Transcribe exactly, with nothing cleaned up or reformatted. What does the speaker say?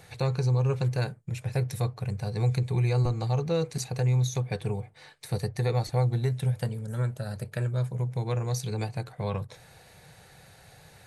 رحتها كذا مرة، فانت مش محتاج تفكر، انت ممكن تقول يلا النهاردة، تصحى تاني يوم الصبح تروح، فتتفق مع صحابك بالليل تروح تاني يوم. انما انت هتتكلم بقى في اوروبا وبره مصر، ده محتاج حوارات.